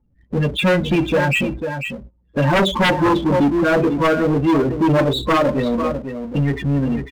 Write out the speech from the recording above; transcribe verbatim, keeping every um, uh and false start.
in a turnkey fashion. The House Call Police would be proud to partner with you if we have a spot available in your community.